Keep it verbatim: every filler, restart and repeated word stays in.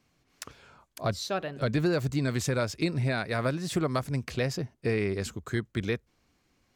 Og, Sådan. Og det ved jeg, fordi når vi sætter os ind her, jeg har været lidt i tvivl om, hvad for en klasse øh, jeg skulle købe billet